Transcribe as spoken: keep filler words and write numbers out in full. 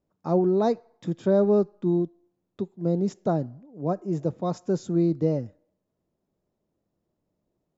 I would like to travel to Turkmenistan what is the fastest way there